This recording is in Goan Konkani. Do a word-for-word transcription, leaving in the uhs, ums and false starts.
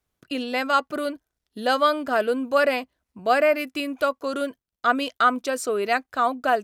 इल्लें वापरून लवंग घालून बरें, बरे रितीन तो करून आमी आमच्या सोयऱ्यांक खावंक घालतात.